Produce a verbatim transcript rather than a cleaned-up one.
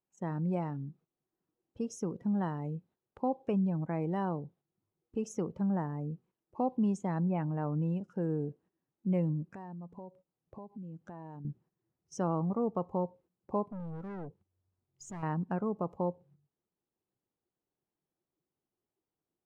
สามอย่างภิกษุทั้งหลายภพเป็นอย่างไรเล่าภิกษุทั้งหลายภพมีสามอย่างเหล่านี้คือหนึ่งกามภพภพมีกามสองรูปภพภพมีรูปสามอรูปภพ